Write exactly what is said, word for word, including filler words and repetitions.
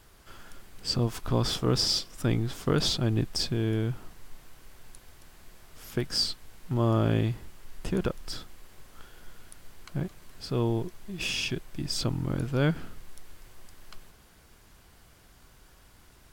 So of course, first things first, I need to fix my tail duct. Right, so it should be somewhere there.